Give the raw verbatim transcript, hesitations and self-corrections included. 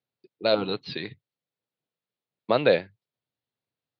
La verdad, sí. Mande.